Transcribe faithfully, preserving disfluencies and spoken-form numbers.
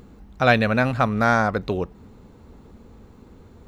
อะไรเนี่ยมานั่งทำหน้าเป็นตูด